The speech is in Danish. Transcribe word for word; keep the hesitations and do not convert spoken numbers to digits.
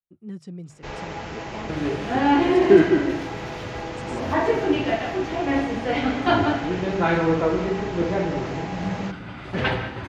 ned til mindste detalje. 같이 보니까 조금 차이가 있어요.